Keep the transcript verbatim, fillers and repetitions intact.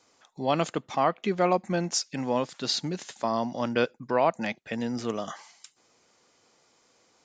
One of the park developments involved the Smith Farm on the Broadneck Peninsula.